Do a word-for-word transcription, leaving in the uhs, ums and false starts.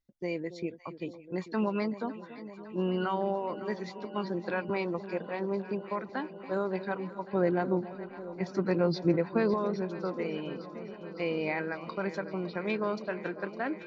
de decir, ok, en este momento no necesito concentrarme en lo que realmente importa, puedo dejar un poco de lado esto de los videojuegos, esto de, de a lo mejor estar con mis amigos, tal, tal, tal, tal,